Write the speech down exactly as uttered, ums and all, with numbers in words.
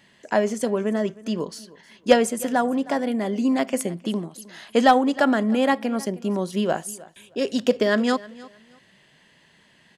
a veces se vuelven adictivos y a veces es la única adrenalina que sentimos, es la única manera que nos sentimos vivas y, y que te da miedo